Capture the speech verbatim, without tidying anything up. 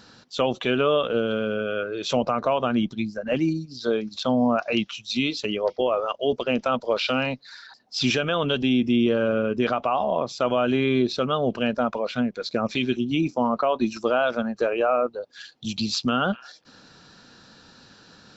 Sauf que là, euh, ils sont encore dans les prises d'analyse, ils sont à étudier, ça ira pas avant au printemps prochain. Si jamais on a des, des, euh, des rapports, ça va aller seulement au printemps prochain, parce qu'en février, ils font encore des ouvrages à l'intérieur de, du glissement.